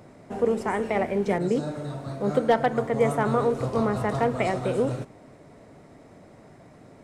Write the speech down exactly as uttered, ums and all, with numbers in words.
perusahaan P L N Jambi untuk dapat bekerja sama untuk memasarkan P L T U